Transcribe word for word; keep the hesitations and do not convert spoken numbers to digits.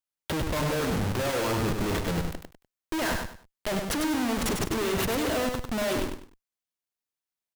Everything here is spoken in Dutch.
toestanden wel aan verplichten. Ja, en toen moest het U W V ook mij